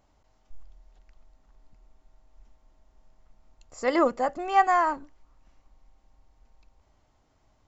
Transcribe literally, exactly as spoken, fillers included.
салют отмена